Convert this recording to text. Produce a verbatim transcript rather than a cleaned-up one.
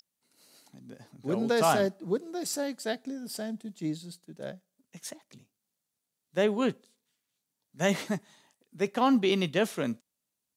Wouldn't they say? Wouldn't they say exactly the same to Jesus today? Exactly. They would. They, they can't be any different.